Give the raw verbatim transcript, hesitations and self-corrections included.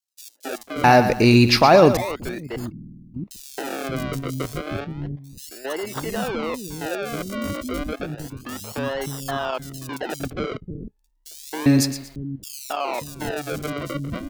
Have a trial.